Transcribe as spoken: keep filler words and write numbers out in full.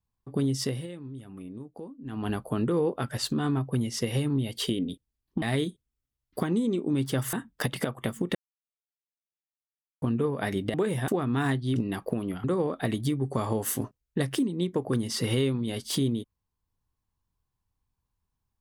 kwenye sehemu ya mwinuko na mwanakondoo akasimama kwenye sehemu ya chini. Dai, kwa nini umechafua? Katika kutafuta kondoo alidai, mbweha, fua maji na kunywa. Kondoo alijibu kwa hofu, lakini nipo kwenye sehemu ya chini.